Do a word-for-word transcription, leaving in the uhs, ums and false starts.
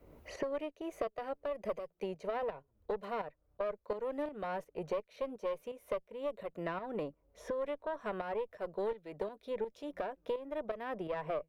सूर्य की सतह पर धधकती ज्वाला, उभार और कोरोनल मास इजेक्शन जैसी सक्रिय घटनाओं ने सूर्य को हमारे खगोलविदों की रुचि का केंद्र बना दिया है।